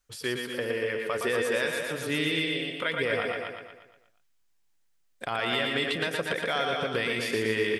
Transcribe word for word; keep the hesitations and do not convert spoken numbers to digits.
Você é, fazer exércitos e ir pra guerra. Aí é meio que nessa pegada também. Você